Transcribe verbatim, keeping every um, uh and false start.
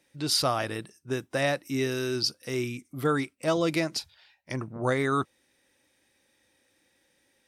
decided that that is a very elegant and rare